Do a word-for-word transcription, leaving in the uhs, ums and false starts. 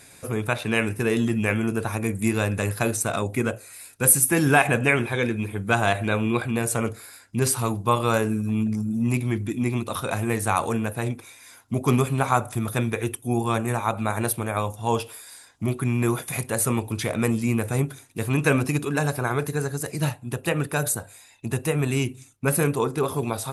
ما ينفعش نعمل كده، ايه اللي بنعمله ده؟ ده حاجه كبيره، انت خارسه او كده. بس ستيل لا، احنا بنعمل الحاجه اللي بنحبها. احنا بنروح مثلا نسهر بره، نجم نجم متاخر، اهلنا يزعقوا لنا، فاهم؟ ممكن نروح نلعب في مكان بعيد كوره، نلعب مع ناس ما نعرفهاش. ممكن نروح في حته اصلا ما تكونش امان لينا، فاهم؟ لكن انت لما تيجي تقول لاهلك انا عملت كذا كذا، ايه ده؟ انت بتعمل كارثه، انت بتعمل ايه؟ مثلا انت قلت بخرج مع اصحابي